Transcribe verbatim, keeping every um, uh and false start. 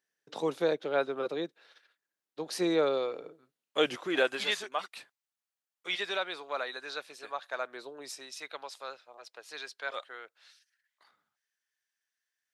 Trop le fait avec le Real de Madrid. Donc c'est... Euh... Ouais, du coup, il a déjà il ses de... marques. Il est de la maison, voilà. Il a déjà fait ses okay. marques à la maison. Il sait, il sait comment ça va, ça va se passer. J'espère ouais. que...